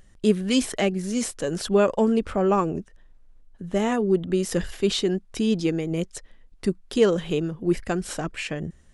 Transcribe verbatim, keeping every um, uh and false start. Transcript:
If this existence were only prolonged, there would be sufficient tedium in it to kill him with consumption.